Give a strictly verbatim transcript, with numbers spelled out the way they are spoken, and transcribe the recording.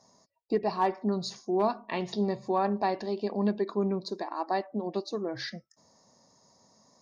Wir behalten uns vor, einzelne Forenbeiträge ohne Begründung zu bearbeiten oder zu löschen.